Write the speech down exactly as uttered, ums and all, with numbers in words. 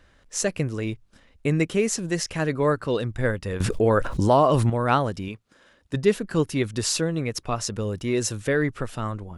Secondly, in the case of this categorical imperative, or law of morality, the difficulty of discerning its possibility is a very profound one.